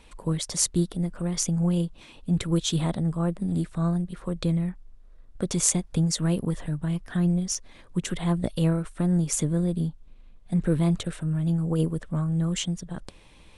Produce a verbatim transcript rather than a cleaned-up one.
of course, to speak in the caressing way into which he had unguardedly fallen before dinner, but to set things right with her by a kindness which would have the air of friendly civility, and prevent her from running away with wrong notions about